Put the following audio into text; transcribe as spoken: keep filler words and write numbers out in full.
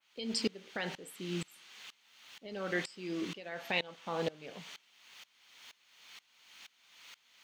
into the parentheses in order to get our final polynomial.